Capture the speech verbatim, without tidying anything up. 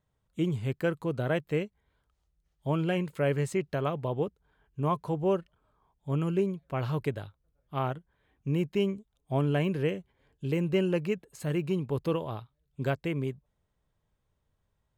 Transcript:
ᱤᱧ ᱦᱮᱠᱟᱨ ᱠᱚ ᱫᱟᱨᱟᱭᱛᱮ ᱚᱱᱞᱟᱭᱤᱱ ᱯᱨᱟᱭᱵᱷᱮᱥᱤ ᱴᱟᱞᱟᱣ ᱵᱟᱵᱚᱫ ᱱᱚᱶᱟ ᱠᱷᱚᱵᱚᱨ ᱚᱱᱚᱞᱤᱧ ᱯᱟᱲᱦᱟᱣ ᱠᱮᱫᱟ ᱟᱨ ᱱᱤᱛ ᱤᱧ ᱚᱱᱞᱟᱭᱤᱱ ᱨᱮ ᱞᱮᱱᱫᱮᱱ ᱞᱟᱹᱜᱤᱫ ᱥᱟᱹᱨᱤᱜᱮᱧ ᱵᱚᱛᱚᱨᱚᱜᱼᱟ ᱾ (ᱜᱟᱛᱮ ᱢᱤᱫ)